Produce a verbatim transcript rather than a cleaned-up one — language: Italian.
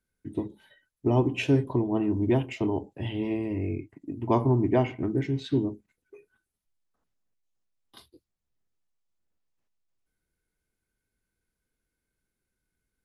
Vlahovic e Colomani non mi piacciono e Lukaku non mi piace, non mi piace nessuno.